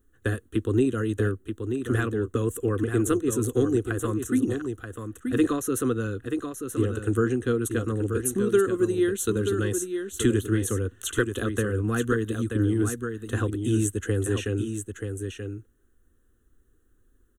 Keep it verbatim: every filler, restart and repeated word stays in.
that people need are either people need compatible either with both, or in some cases only Python three now. Only Python three. I think also some of the I think also some you know, of the, the conversion code has gotten a little bit smoother over the years. So there's a nice two to three sort of script out there in library that you can use to help ease the transition. Ease the transition.